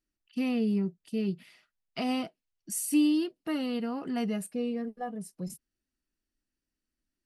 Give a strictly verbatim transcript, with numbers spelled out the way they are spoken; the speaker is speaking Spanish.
Ok, ok. Eh, sí, pero la idea es que digas la respuesta.